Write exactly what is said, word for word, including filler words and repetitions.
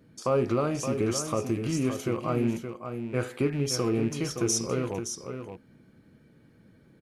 zweigleisige Strategie für ein ergebnisorientiertes Europa.